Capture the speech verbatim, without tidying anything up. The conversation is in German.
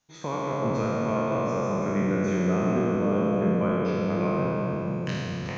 Unser Vater saß am Kaminsims Gymnasium, bald im Bayerischen Parlament.